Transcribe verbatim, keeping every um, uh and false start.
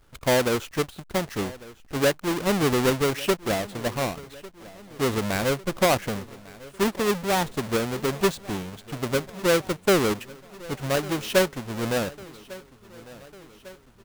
call those strips of country directly under the regular ship routes of the Hans, who as a matter of precaution frequently blasted them with their disc beams to prevent the growth of foliage which might give shelter to the Americans.